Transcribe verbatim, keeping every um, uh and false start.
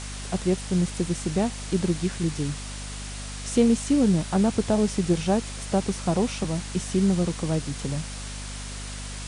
ответственности за себя и других людей. Всеми силами она пыталась удержать статус хорошего и сильного руководителя.